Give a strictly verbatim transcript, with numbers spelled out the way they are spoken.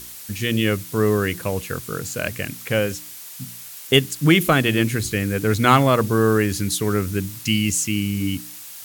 Virginia brewery culture for a second, because it's we find it interesting that there's not a lot of breweries in sort of the D C